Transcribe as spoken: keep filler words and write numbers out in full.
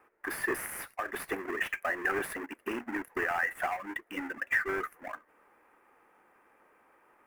The cysts are distinguished by noticing the eight nuclei found in the mature form.